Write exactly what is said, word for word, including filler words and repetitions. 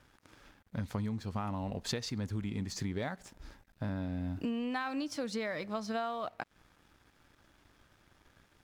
een van jongs af aan al een obsessie met hoe die industrie werkt? Uh... Nou, niet zozeer. Ik was wel